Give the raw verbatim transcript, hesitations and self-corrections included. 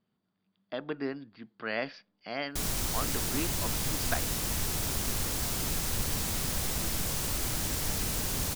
abandoned, depressed, and on the brink of suicide.